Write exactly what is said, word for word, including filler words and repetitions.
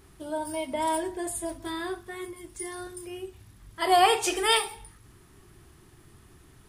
लो मैं डाल तो सब बन जाऊंगी। अरे चिकने